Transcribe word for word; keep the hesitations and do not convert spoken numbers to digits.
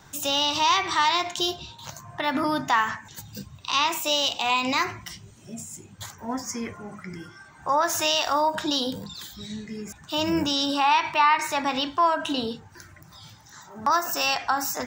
से है भारत की प्रभुता। ए से ऐनक, ओ से ओखली, ओ से ओखली, हिंदी हिंदी है प्यार से भरी पोटली। ओ से औसत,